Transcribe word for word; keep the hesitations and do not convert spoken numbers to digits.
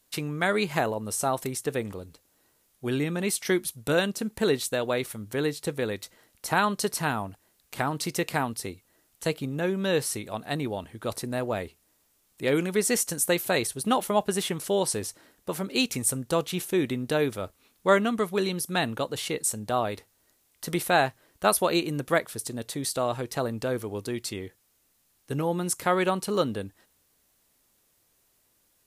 reaching Merry Hell on the southeast of England. William and his troops burnt and pillaged their way from village to village, town to town, county to county, taking no mercy on anyone who got in their way. The only resistance they faced was not from opposition forces, but from eating some dodgy food in Dover, where a number of William's men got the shits and died. To be fair, that's what eating the breakfast in a two-star hotel in Dover will do to you. The Normans carried on to London,